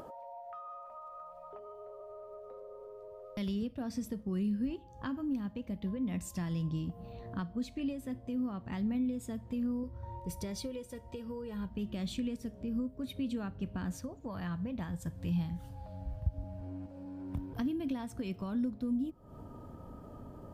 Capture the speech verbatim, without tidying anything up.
चलिए प्रोसेस तो पूरी हुई। अब हम यहाँ पे कटे हुए नट्स डालेंगे। आप कुछ भी ले सकते हो, आप आलमंड ले सकते हो, पिस्ताशियो ले सकते हो, यहाँ पे कैश्यू ले सकते हो, कुछ भी जो आपके पास हो वो यहाँ पे डाल सकते हैं। अभी मैं ग्लास को एक और लुक दूंगी।